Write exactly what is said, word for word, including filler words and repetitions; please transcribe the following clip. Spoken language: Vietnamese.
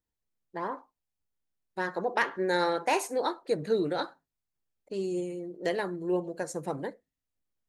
Đó. Và có một bạn uh, test nữa, kiểm thử nữa. Thì đấy là luôn một cái sản phẩm đấy.